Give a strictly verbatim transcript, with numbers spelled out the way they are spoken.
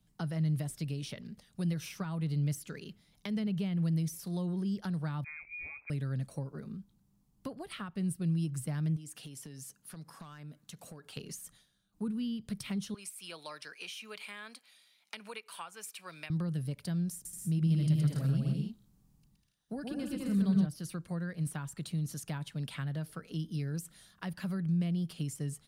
of an investigation, when they're shrouded in mystery, and then again when they slowly unravel later in a courtroom. But what happens when we examine these cases from crime to court case? Would we potentially see a larger issue at hand? And would it cause us to remember the victims, maybe in a different way? Working as a criminal justice reporter in Saskatoon, Saskatchewan, Canada for eight years, I've covered many cases